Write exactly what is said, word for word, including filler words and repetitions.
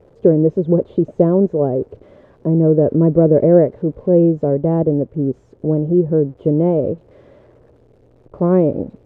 and this is what she sounds like. I know that my brother Eric, who plays our dad in the piece, when he heard Janae crying,